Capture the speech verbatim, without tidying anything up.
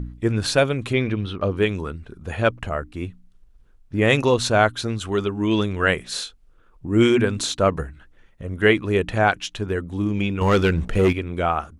In the seven kingdoms of England, the Heptarchy, the Anglo-Saxons were the ruling race, rude and stubborn, and greatly attached to their gloomy northern pagan gods.